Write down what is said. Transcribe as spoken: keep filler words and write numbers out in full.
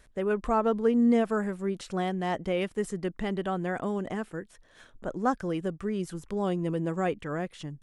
They would probably never have reached land that day if this had depended on their own efforts, but luckily the breeze was blowing them in the right direction.